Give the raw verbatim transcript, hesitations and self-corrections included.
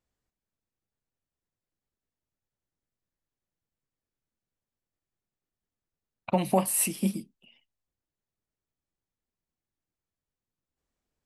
¿Cómo así?